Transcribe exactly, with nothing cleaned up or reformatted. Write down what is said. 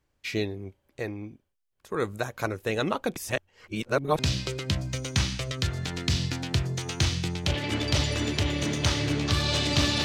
and, and sort of that kind of thing. I'm not going to say that.